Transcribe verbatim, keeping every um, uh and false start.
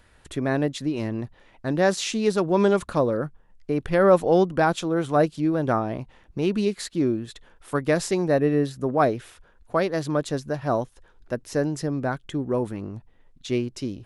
to manage the inn, and as she is a woman of color, a pair of old bachelors like you and I may be excused for guessing that it is the wife, quite as much as the health, that sends him back to roving. J T